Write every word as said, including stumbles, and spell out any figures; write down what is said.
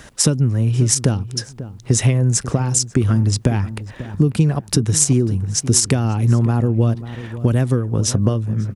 Suddenly he stopped, his hands clasped behind his back, looking up to the ceilings, the sky, no matter what, whatever was above him.